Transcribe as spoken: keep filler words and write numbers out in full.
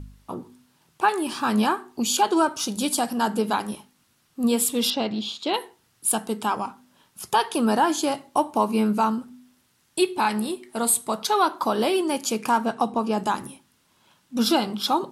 Pani Hania usiadła przy dzieciach na dywanie. Nie słyszeliście? Zapytała. W takim razie opowiem wam. I pani rozpoczęła kolejne ciekawe opowiadanie. Brzęczą